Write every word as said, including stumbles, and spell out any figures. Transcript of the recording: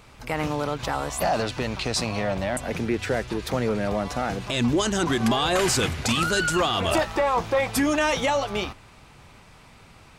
Getting a little jealous. Yeah, there's been kissing here and there. I can be attracted to twenty women at one time. And one hundred miles of diva drama. Sit down, thank you. Do not yell at me.